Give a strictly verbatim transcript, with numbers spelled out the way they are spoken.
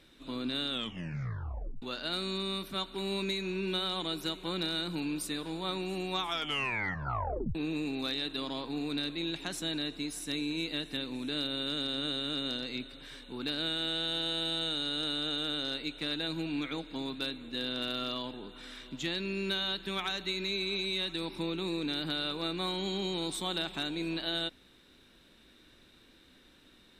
وأنفقوا مما رزقناهم سرا وعلانية ويدرؤون بالحسنة السيئة أولئك أولئك لهم عقبى الدار جنات عدن يدخلونها ومن صلح من آبائهم